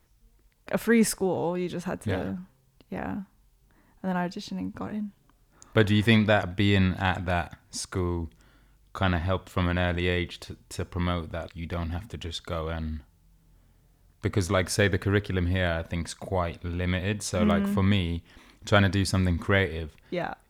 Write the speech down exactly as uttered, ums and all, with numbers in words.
a free school. You just had to, yeah. yeah. And then I auditioned and got in. But do you think that being at that school kind of helped from an early age to, to promote that you don't have to just go and... Because like, say, the curriculum here, I think is quite limited. So mm-hmm. like for me, trying to do something creative, yeah,